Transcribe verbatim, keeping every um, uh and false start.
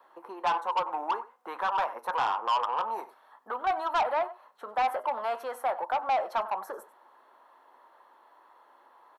Nhưng khi đang cho con bú ấy, thì các mẹ chắc là lo lắng lắm nhỉ? Đúng là như vậy đấy. Chúng ta sẽ cùng nghe chia sẻ của các mẹ trong phóng sự